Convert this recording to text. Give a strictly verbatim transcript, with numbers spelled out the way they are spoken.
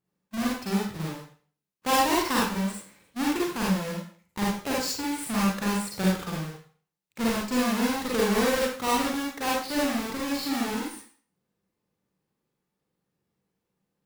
My dear Blue, while that happens, you can find me at h d smartcast dot com. Connecting you to the world of comedy, culture, and motivation is